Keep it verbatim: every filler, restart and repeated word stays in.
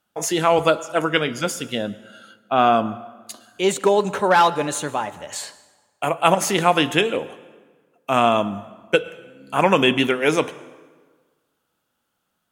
I don't see how that's ever going to exist again. Um, Is Golden Corral going to survive this? I don't, I don't see how they do. Um, but I don't know, maybe there is a...